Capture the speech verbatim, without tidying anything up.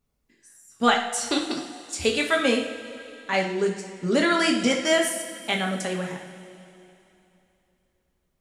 But take it from me. I li- literally did this, and I'm gonna tell you what happened.